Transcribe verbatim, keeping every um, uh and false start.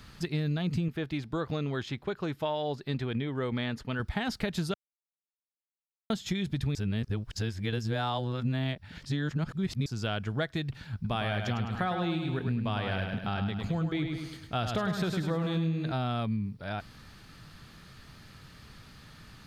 in nineteen fifties Brooklyn, where she quickly falls into a new romance when her past catches up. Must choose between the is uh, directed by uh, John Crowley, written by uh, uh, Nick Hornby, uh, starring Saoirse Ronan. Um, uh,